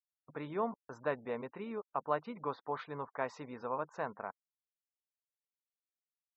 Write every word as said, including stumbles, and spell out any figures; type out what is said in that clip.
Прием, сдать биометрию, оплатить госпошлину в кассе визового центра.